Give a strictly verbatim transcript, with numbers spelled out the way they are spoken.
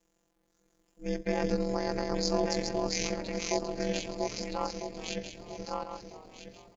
The abandoned land themselves is lost shifting cultivation, local position,